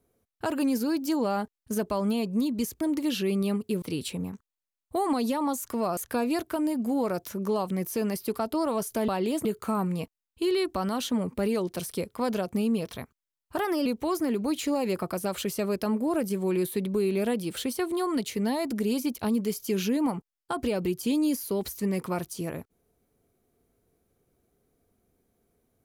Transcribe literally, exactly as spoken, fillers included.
Организует дела, заполняя дни беспрерывным движением и встречами. О, моя Москва, сковерканный город, главной ценностью которого стали полезные камни, или, по-нашему, по-риэлторски, квадратные метры. Рано или поздно любой человек, оказавшийся в этом городе волею судьбы или родившийся в нем, начинает грезить о недостижимом, о приобретении собственной квартиры.